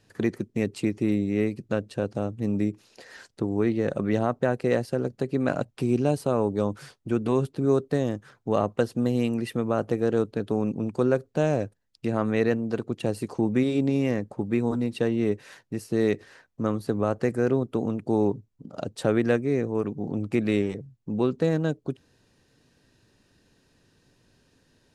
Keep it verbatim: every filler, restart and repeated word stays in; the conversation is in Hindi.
संस्कृत कितनी अच्छी थी, ये कितना अच्छा था हिंदी। तो वही है, अब यहाँ पे आके ऐसा लगता है कि मैं अकेला सा हो गया हूँ। जो दोस्त भी होते हैं वो आपस में ही इंग्लिश में बातें कर रहे होते हैं, तो उन, उनको लगता है कि हाँ मेरे अंदर कुछ ऐसी खूबी ही नहीं है, खूबी होनी चाहिए जिससे मैं उनसे बातें करूँ तो उनको अच्छा भी लगे, और उनके लिए बोलते हैं ना कुछ